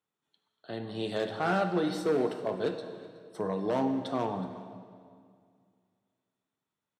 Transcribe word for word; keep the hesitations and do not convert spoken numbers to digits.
And he had hardly thought of it for a long time.